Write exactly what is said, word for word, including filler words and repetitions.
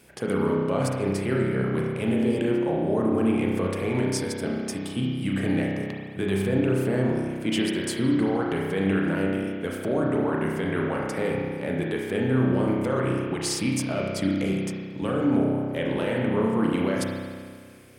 to the robust interior with innovative, award-winning infotainment system to keep you connected. The Defender family features the two-door Defender ninety, the four-door Defender one ten, and the Defender one thirty, which seats up to eight. Learn more at Land Rover U S.